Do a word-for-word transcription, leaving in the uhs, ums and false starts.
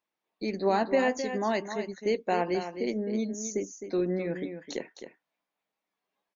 Il doit impérativement être évité par les phénylcétonuriques.